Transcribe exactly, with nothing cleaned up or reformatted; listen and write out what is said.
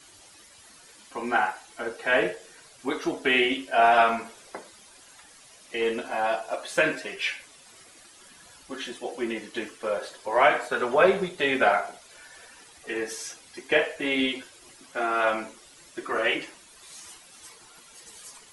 from that, okay, which will be um, in uh, a percentage, which is what we need to do first. Alright, so the way we do that is to get the, um, the grade,